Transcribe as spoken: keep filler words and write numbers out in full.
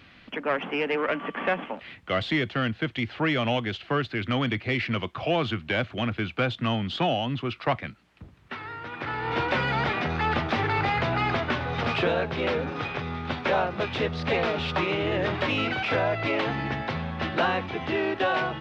Mister Garcia. They were unsuccessful. Garcia turned fifty-three on August first. There's no indication of a cause of death. One of his best-known songs was Truckin'. Truckin', got my chips cashed in. Keep truckin' like the doo-dah.